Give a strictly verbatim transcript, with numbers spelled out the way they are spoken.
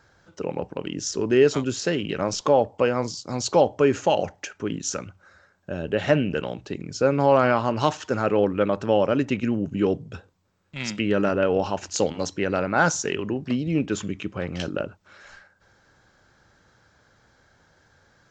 honom på något vis. Och det är som ja. du säger, han skapar, han, han skapar ju fart på isen. Det händer någonting. Sen har han, han haft den här rollen att vara lite grovjobb mm. spelare och haft sådana spelare med sig. Och då blir det ju inte så mycket poäng heller.